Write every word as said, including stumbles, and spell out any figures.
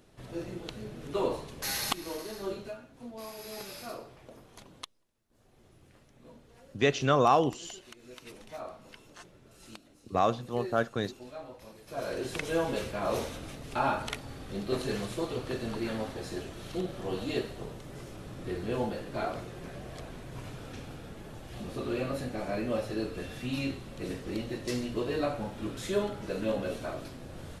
Dos, si lo ordeno ahorita, ¿cómo vamos a un mercado? Vietnã, Laos. Laos de vontade de conhecer. Claro, es un nuevo mercado. Ah, entonces nosotros ¿qué tendríamos que hacer? Un proyecto del nuevo mercado. Nosotros ya nos encargaremos de hacer el perfil, el expediente técnico de la construcción del nuevo mercado.